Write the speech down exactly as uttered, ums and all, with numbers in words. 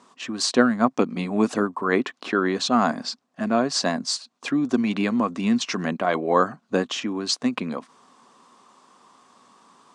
She was staring up at me with her great, curious eyes, and I sensed, through the medium of the instrument I wore, that she was thinking of